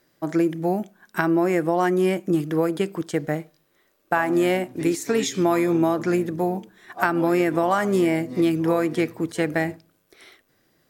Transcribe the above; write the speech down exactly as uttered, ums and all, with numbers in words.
modlitbu a moje volanie nech dôjde ku Tebe. Pane, vyslíš moju modlitbu a moje volanie nech dôjde ku Tebe.